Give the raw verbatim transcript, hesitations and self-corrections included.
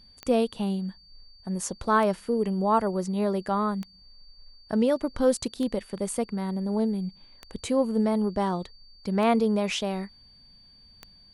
Day came, and the supply of food and water was nearly gone. Emil proposed to keep it for the sick man and the women, but two of the men rebelled, demanding their share.